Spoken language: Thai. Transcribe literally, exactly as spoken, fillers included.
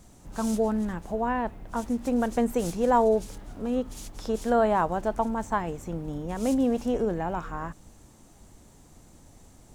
กังวลนะเพราะว่าเอาจริงๆมันเป็นสิ่งที่เราไม่คิดเลยอะว่าจะต้องมาใส่สิ่งนี้ไม่มีวิธีอื่นแล้วเหรอคะ